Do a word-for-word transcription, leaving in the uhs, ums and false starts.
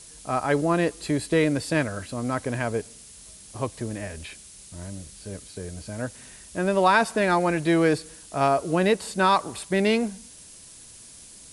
Uh, I want it to stay in the center, so I'm not going to have it hooked to an edge. All right, I'm going to stay in the center. And then the last thing I want to do is, uh, when it's not spinning,